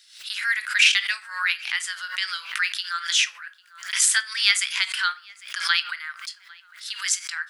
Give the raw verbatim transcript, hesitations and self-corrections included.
He heard a crescendo roaring as of a billow breaking on the shore. As suddenly as it had come, the light went out. He was in darkness.